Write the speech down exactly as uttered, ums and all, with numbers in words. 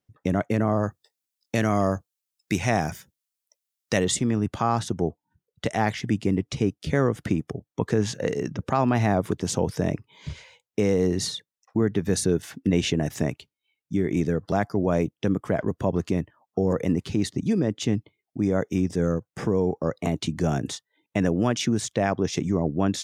in our in our in our behalf that is humanly possible to actually begin to take care of people. Because uh, the problem I have with this whole thing is we're a divisive nation, I think. You're either black or white, Democrat, Republican, or in the case that you mentioned, we are either pro or anti-guns. And then once you establish that you're on one